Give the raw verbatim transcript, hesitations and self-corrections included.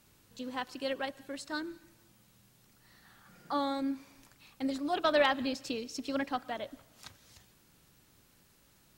Do you have to get it right the first time? Um, and there's a lot of other avenues too, so if you want to talk about it.